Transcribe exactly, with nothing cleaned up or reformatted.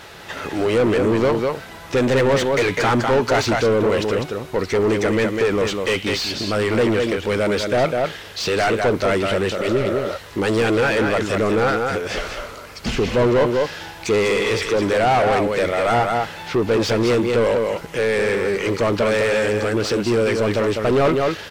muy a menudo tendremos el campo casi todo nuestro, porque únicamente los X madrileños que puedan estar serán contra ellos al español. Mañana en Barcelona, supongo que esconderá o enterrará su pensamiento eh, en contra de, en el sentido de contra el español,